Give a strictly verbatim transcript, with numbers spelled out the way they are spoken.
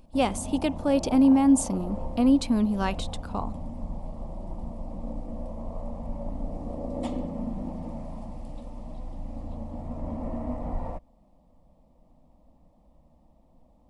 Yes, he could play to any man singing, any tune he liked to call.